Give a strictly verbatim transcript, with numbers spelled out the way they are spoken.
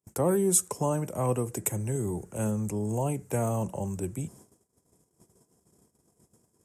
Darius climbed out of the canoe and lied down on the beach.